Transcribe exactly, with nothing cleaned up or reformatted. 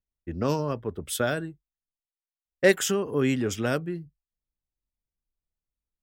Τεινό από το ψάρι. Έξω ο ήλιος λάμπει.